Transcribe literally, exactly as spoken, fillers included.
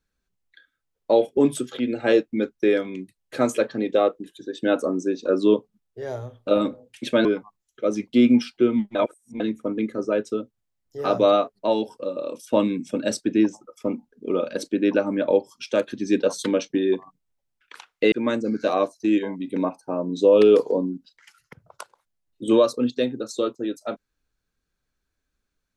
auch Unzufriedenheit mit dem Kanzlerkandidaten Friedrich Merz an sich. Also, ja. äh, ich meine, quasi Gegenstimmen auch von linker Seite, ja. aber auch äh, von, von S P D, von, oder SPDler haben ja auch stark kritisiert, dass zum Beispiel er gemeinsam mit der AfD irgendwie gemacht haben soll und sowas. Und ich denke, das sollte jetzt einfach